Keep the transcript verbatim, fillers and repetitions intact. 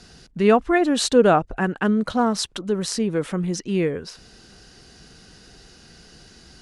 The operator stood up and unclasped the receiver from his ears.